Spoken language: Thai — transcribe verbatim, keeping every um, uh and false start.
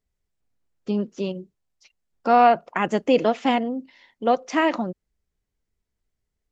จริงๆก็อาจจะติดรสแฟนรสชาติของ